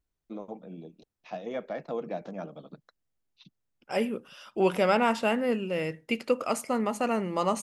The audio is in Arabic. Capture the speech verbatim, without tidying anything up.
اللي هم الحقيقيه بتاعتها وارجع تاني على بلدك. ايوه، وكمان عشان التيك توك اصلا مثلا منصة